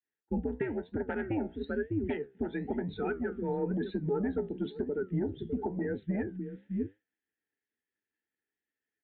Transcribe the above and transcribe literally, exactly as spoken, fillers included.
Comporteu els preparatius. Bé, doncs hem començat ja fa unes setmanes amb tots els preparatius i com bé has dit,